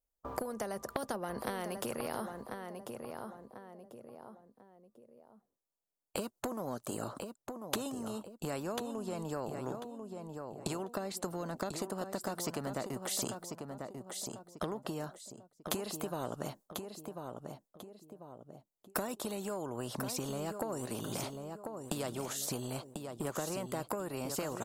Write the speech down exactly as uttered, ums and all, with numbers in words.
Kuuntelet Otavan äänikirjaa. äänikirjaa. äänikirjaa. äänikirjaa. Eppunuotio. Eppunuotio. Kingi ja joulujen joulu. Ja joulujen joulu. Julkaistu vuonna kaksituhattakaksikymmentäyksi. Lukija Kirsti Valve. Kirsti Valve. Kirsti Valve. Kaikille jouluihmisille ja koirille ja Jussille, joka rientää koirien seurassa.